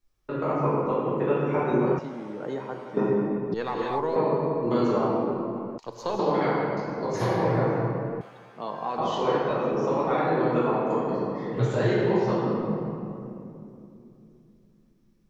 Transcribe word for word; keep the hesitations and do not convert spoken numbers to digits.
بعرف أبطّل وكده، لحد دلوقتي أي حد يلعب كورة بازعل، أتصاب وأرجع. أتصاب وأرجع تاني. آه، أقعد شوية بتاعة الإصابة تعالج وأنزل ألعب كورة تاني، بس أي فرصة